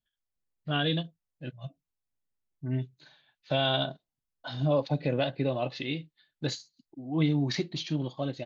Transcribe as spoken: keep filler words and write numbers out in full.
ما علينا. المهم. مم. ف هو فاكر بقى كده وما اعرفش ايه. بس و- وسبت الشغل خالص.